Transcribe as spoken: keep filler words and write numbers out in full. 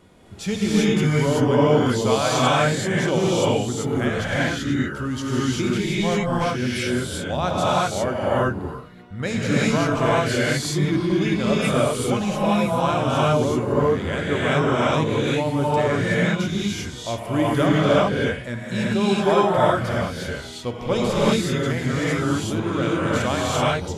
Continuing to grow in size and scope over the past year through strategic partnerships, lots of hard work. Major projects include cleanup of twenty-five miles of road and around Oklahoma damage, a free dump and eco-park concept, the placing of containers, litter, and recycling